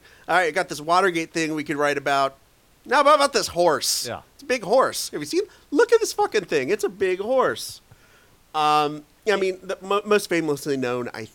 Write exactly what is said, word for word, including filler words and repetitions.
All right, I got this Watergate thing we could write about. Now, how about this horse? Yeah. It's a big horse. Have you seen? Look at this fucking thing. It's a big horse. Um, I mean, the, mo- most famously known, I